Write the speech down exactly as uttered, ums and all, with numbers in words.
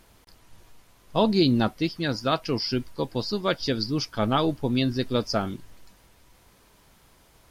Ogień natychmiast zaczął szybko posuwać się wzdłuż kanału pomiędzy klocami.